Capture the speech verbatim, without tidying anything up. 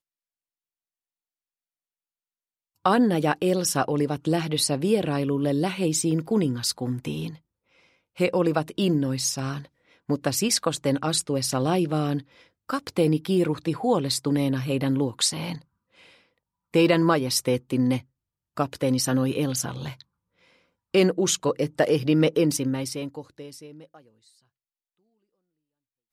Anna ja Elsa olivat lähdössä vierailulle läheisiin kuningaskuntiin. He olivat innoissaan, mutta siskosten astuessa laivaan kapteeni kiiruhti huolestuneena heidän luokseen. Teidän majesteettinne, kapteeni sanoi Elsalle. En usko, että ehdimme ensimmäiseen kohteeseemme ajoissa.